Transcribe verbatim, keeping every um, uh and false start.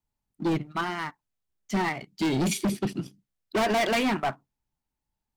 เย็นมาก ใช่ จริง แล้ว แล้ว แล้วอย่างแบบ